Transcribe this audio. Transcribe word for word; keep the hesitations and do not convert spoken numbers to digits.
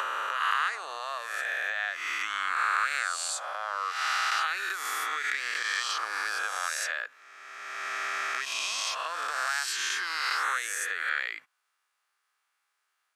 I love that the ramps are kind of flipping conditional wisdom on its head. With each of the last two trades they've made.